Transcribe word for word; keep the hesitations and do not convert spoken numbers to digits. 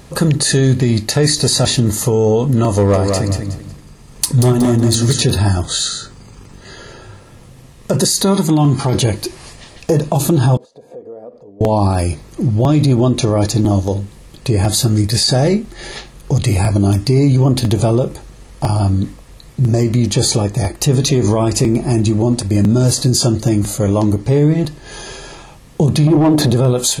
Welcome to the taster session for novel writing. My name is Richard House. At the start of a long project, it often helps to figure out the why. Why do you want to write a novel? Do you have something to say? Or do you have an idea you want to develop? Um, maybe you just like the activity of writing and you want to be immersed in something for a longer period? Or do you want to develop